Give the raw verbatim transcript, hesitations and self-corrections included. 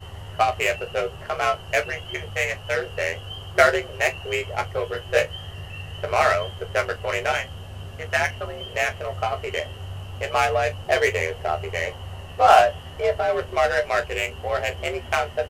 Coffee episodes come out every Tuesday and Thursday, starting next week, October sixth. Tomorrow, September twenty-ninth, is actually National Coffee Day. In my life, every day is Coffee Day, but if I were smarter at marketing or had any concept